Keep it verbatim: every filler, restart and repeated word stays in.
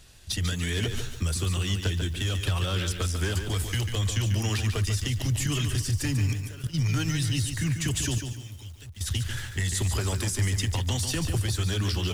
C'est manuel, maçonnerie, taille de pierre, carrelage, espace vert, coiffure, peinture, boulangerie, pâtisserie, couture, électricité, métallerie, menuiserie, sculpture, sur tapisserie. Et ils sont présentés ces métiers par d'anciens professionnels aujourd'hui.